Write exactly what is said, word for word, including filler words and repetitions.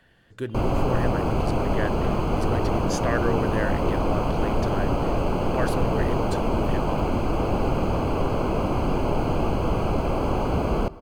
Good move for him. I think he's going to get he's going to be the starter over there and get a lot of playing time. Barcelona were able to move him